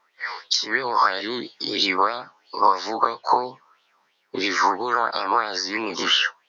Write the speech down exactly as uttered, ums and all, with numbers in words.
Kibeho hari iriba bavuga ko rivubura amazi y'umugisha.